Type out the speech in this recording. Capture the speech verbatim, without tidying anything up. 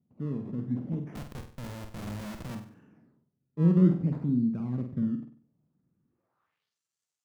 all those pesky data points